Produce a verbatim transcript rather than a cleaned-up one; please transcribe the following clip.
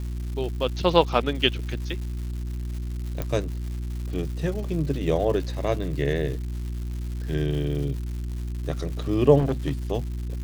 뭐 맞춰서 가는 게 좋겠지? 약간 그 태국인들이 영어를 잘하는 게 그 약간 그런 것도 있어.